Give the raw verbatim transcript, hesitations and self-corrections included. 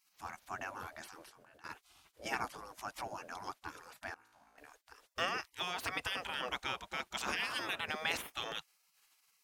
för, för den högersom som det där ger åt honom förtroende och låter honom spela några minuter. Mm, och så mitt andra namn då på kakko så här handlar det nu mest om att